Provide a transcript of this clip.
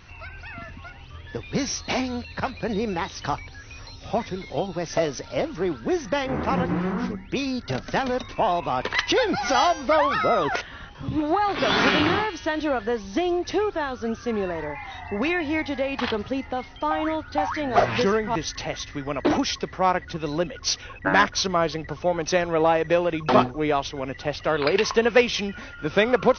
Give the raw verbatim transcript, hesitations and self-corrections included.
The Whiz-Bang Company mascot. Horton always says every Whiz-Bang product should be developed for the chimps of the world. Welcome to the nerve center of the Zing two thousand simulator. We're here today to complete the final testing of this During this test, we want to push the product to the limits, maximizing performance and reliability, but we also want to test our latest innovation, the thing that puts